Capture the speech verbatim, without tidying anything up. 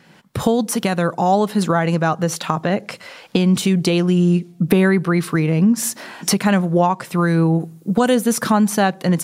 pulled together all of his writing about this topic into daily, very brief readings to kind of walk through what is this concept and its